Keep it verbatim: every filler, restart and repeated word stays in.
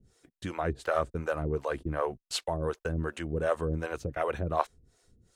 do my stuff, and then I would like, you know, spar with them or do whatever. And then it's like, I would head off